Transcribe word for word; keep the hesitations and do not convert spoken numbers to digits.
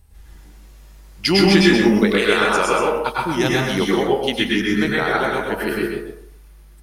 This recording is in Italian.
Giunge dunque Lazzaro, a cui Ananio chiede di rinnegare la propria fede.